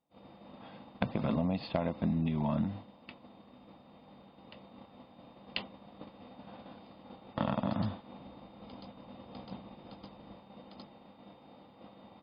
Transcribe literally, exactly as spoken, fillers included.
Okay, but let me start up a new one. Uh,